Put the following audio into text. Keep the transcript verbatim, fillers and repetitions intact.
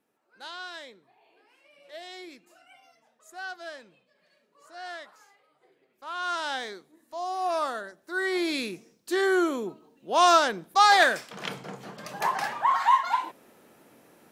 nine, eight, seven, six, five, four, three, two, one, fire!